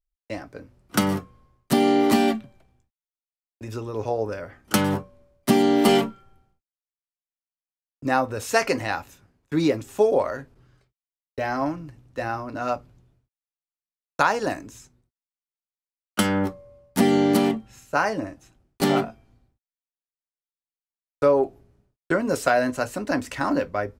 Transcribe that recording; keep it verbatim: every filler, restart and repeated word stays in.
dampen. Leaves a little hole there. Now the second half, three and four, down, down, up, silence, silence. Uh, so during the silence, I sometimes count it by